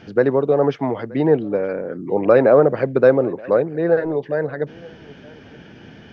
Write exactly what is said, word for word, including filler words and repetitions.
بالنسبه لي برضو انا مش من محبين ال- الاونلاين قوي، انا بحب دايما الاوفلاين. ليه؟ لان الاوفلاين الحاجه